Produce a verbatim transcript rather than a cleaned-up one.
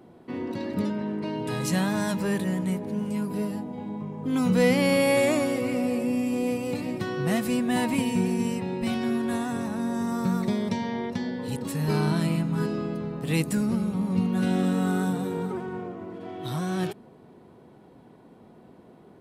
मैं भी मैं भी पिनुना हित आए मन रिदूना